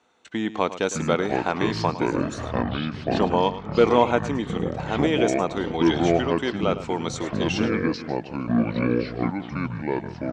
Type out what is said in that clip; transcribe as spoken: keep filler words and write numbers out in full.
توی پادکستی برای همه فانتزی دوستان. شما به راحتی میتونید همه قسمت‌های موج اچ پی رو توی پلتفرم صوتی شنوید.